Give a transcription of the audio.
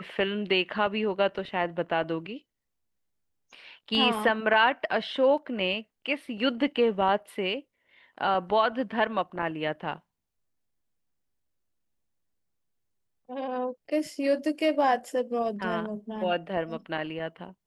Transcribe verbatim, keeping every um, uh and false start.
Film देखा भी होगा तो शायद बता दोगी कि हाँ। सम्राट अशोक ने किस युद्ध के बाद से अ, बौद्ध धर्म अपना लिया था। अ, किस युद्ध के बाद से बौद्ध धर्म हाँ, अपनाया? बौद्ध धर्म अपना लिया था।